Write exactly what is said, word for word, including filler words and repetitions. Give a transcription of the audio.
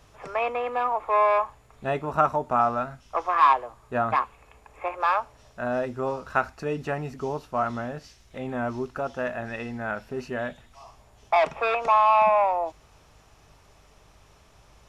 Meenemen of... Uh... Nee, ik wil graag ophalen. Overhalen? Ja. Ja. Zeg maar. Uh, ik wil graag twee Chinese Gold Farmers, één uh, woodcutter en één uh, Fisher. Uh, tweemaal...